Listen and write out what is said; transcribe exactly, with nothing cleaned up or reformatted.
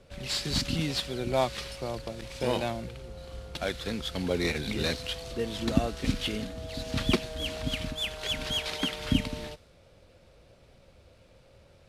This is keys for the lock, Prabhupada. He fell oh. down. I think somebody has yes. left. There is lock and chain.